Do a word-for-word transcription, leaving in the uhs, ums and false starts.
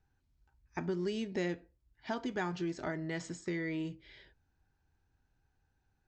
I believe that healthy boundaries are necessary